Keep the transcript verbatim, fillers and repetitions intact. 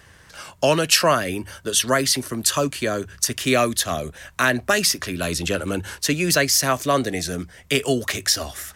on a train that's racing from Tokyo to Kyoto. And basically, ladies and gentlemen, to use a South Londonism, it all kicks off.